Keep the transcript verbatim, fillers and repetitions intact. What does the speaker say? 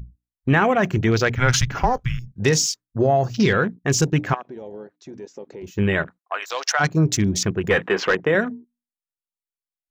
Now what I can do is I can actually copy this wall here and simply copy it over to this location there. I'll use O tracking to simply get this right there.